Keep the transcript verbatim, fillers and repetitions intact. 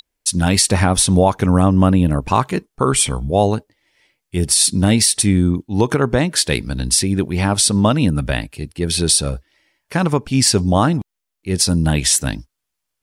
It's nice to have some walking around money in our pocket, purse, or wallet. It's nice to look at our bank statement and see that we have some money in the bank. It gives us a kind of a peace of mind. It's a nice thing.